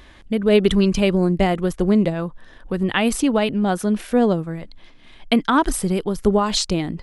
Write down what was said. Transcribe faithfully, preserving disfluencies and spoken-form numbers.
Midway between table and bed was the window, with an icy white muslin frill over it, and opposite it was the washstand,